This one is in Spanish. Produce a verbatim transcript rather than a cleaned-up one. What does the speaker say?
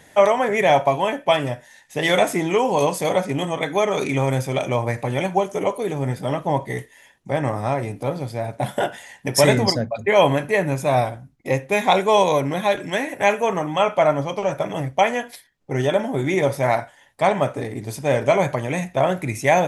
La broma y mira, apagón en España, seis horas sin luz o doce horas sin luz, no recuerdo, y los venezolanos, los españoles vueltos locos y los venezolanos como que, bueno, ay, entonces, o sea, ¿de cuál Sí, es tu exacto. preocupación? ¿Me entiendes? O sea, este es algo, no es, al- no es algo normal para nosotros estando en España, pero ya lo hemos vivido, o sea, cálmate. Y entonces, de verdad, los españoles estaban criciados.